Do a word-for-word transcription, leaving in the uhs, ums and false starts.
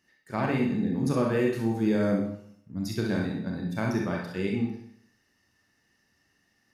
Gerade in, in unserer Welt, wo wir, man sieht das ja an den, an den Fernsehbeiträgen,